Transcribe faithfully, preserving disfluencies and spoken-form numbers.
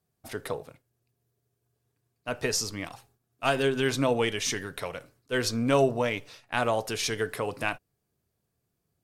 after COVID. That pisses me off. I, there, there's no way to sugarcoat it. There's no way at all to sugarcoat that.